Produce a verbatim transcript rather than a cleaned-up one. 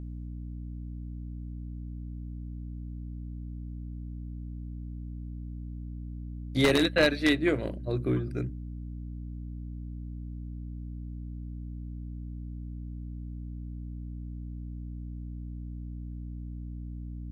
Yereli tercih ediyor mu halk o yüzden?